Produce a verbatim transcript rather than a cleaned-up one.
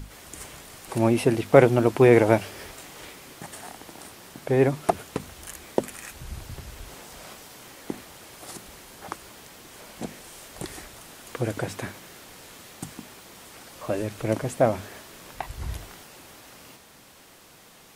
Como dice el disparo, no lo pude grabar, pero por acá está. Joder, por acá estaba.